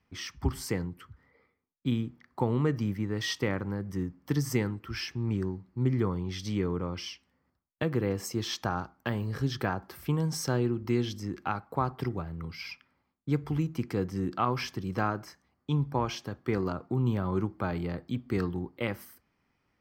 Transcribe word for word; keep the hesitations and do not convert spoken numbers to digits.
por cento e com uma dívida externa de trezentos mil milhões de euros. A Grécia está em resgate financeiro desde há quatro anos e a política de austeridade imposta pela União Europeia e pelo F